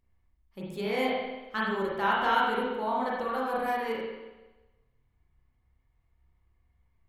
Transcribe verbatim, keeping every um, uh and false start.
ஐயே, அங்க ஒரு தாத்தா வெறும் கோமணத்தோட வர்றாரு.